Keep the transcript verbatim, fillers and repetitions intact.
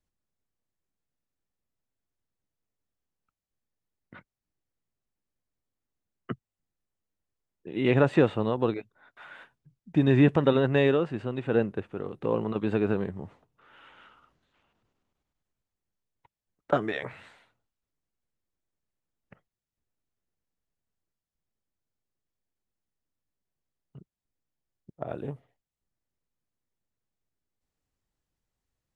Y es gracioso, ¿no? Porque tienes diez pantalones negros y son diferentes, pero todo el mundo piensa que es el mismo. También. Vale.